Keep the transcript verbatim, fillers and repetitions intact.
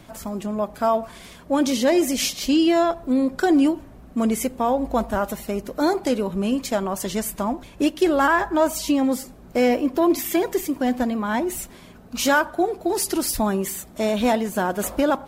de um local onde já existia um canil municipal, um contrato feito anteriormente à nossa gestão, e que lá nós tínhamos é, em torno de cento e cinquenta animais, já com construções é, realizadas pela